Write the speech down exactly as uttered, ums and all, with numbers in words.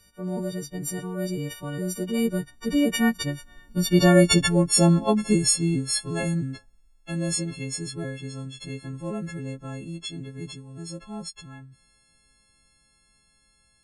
From all that has been said already, it follows that labor, to be attractive, must be directed towards some obviously useful end, unless in cases where it is undertaken voluntarily by each individual as a pastime.